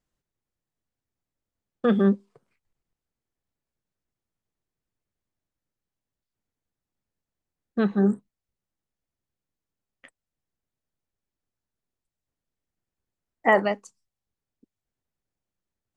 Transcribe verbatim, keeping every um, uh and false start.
Hı hı. Hı hı. Evet.